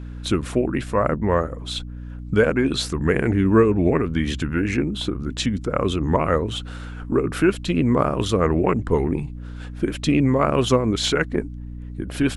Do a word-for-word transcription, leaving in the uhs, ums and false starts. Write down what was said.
to forty-five miles. That is, the man who rode one of these divisions of the two thousand miles rode fifteen miles on one pony, fifteen miles on the second, and fifteen